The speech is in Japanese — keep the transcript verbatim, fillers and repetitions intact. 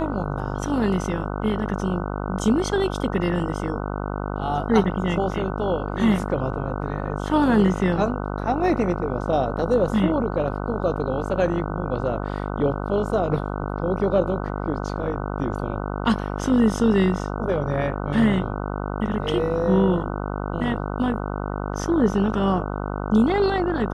そうなんですよ。で、なんかその事務所で来てくれるんですよ。あ一人だけじゃなくて。そうすると、いくつかまとまってね、そうなんですよ。考えてみてばさ、例えばソウルから福岡とか大阪に行く方がさ、よっぽどさ、あの東京からどっかより近いっていう、その。あ、そうです、そうです。そうだよね。うん、はい。だから結構、えー、ね、まあ、そうですね、なんか、にねんまえぐらい